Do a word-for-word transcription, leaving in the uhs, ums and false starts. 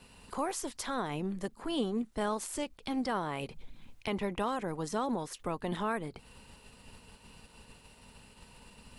course of time, the queen fell sick and died, and her daughter was almost broken-hearted.